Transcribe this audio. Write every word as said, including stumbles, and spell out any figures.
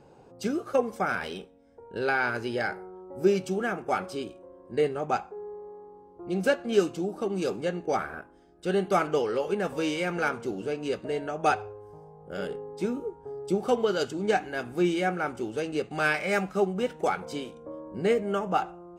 chứ không phải là gì ạ? Vì chú làm quản trị nên nó bận. Nhưng rất nhiều chú không hiểu nhân quả, cho nên toàn đổ lỗi là vì em làm chủ doanh nghiệp nên nó bận. À, chứ chú không bao giờ chú nhận là vì em làm chủ doanh nghiệp mà em không biết quản trị nên nó bận.